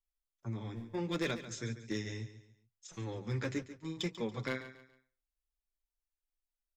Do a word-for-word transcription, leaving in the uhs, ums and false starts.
あの、日本語でラップするって、その文化的に結構バカ